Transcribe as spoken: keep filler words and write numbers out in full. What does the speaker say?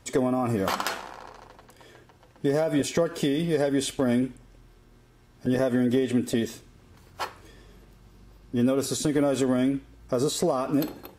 What's going on here? You have your strut key, you have your spring, and you have your engagement teeth. You notice the synchronizer ring has a slot in it.